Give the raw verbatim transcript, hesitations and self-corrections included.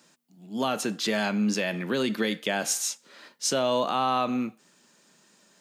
lots of gems and really great guests. So, um,